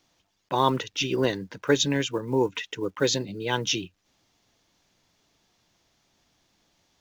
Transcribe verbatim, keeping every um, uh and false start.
bombed Jilin, the prisoners were moved to a prison in Yanji.